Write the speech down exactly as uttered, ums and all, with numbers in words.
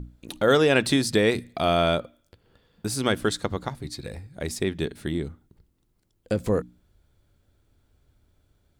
Early on a Tuesday, uh, this is my first cup of coffee today. I saved it for you. Uh, for